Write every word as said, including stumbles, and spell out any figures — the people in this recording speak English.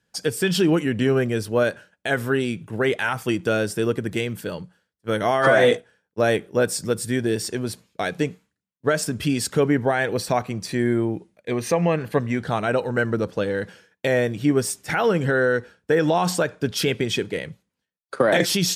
Essentially what you're doing is what every great athlete does. They look at the game film. They're like, all right, right. like let's let's do this. It was, I think, rest in peace, Kobe Bryant was talking to, it was someone from UConn. I don't remember the player. And he was telling her they lost like the championship game. Correct. And she